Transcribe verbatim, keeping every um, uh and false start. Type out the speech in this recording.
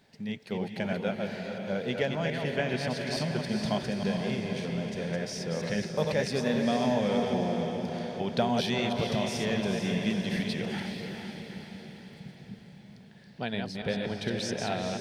né au Canada, euh, également écrivain de science-fiction depuis une trentaine d'années. Je m'intéresse euh, occasionnellement euh, aux, aux dangers potentiels des villes du futur. My name is Ben Winters. Uh,